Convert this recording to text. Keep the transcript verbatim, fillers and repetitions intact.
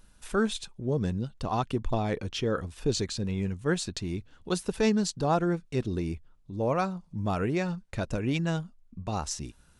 First woman to occupy a chair of physics in a university was the famous daughter of Italy, Laura Maria Caterina Bassi.